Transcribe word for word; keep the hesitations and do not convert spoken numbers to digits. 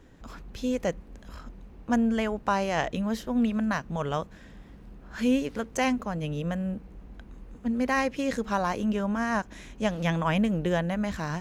พี่แต่มันเร็วไปอ่ะอิงว่าช่วงนี้มันหนักหมดแล้วเฮ้ยแล้วแจ้งก่อนอย่างนี้มันมันไม่ได้พี่คือภาระอิงเยอะมากอย่างอย่างน้อยหนึ่งเดือนได้ไหมคะ